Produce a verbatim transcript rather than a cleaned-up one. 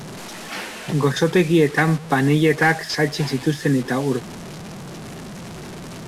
Gozotegietan panelletak saltzen zituzten eta ur.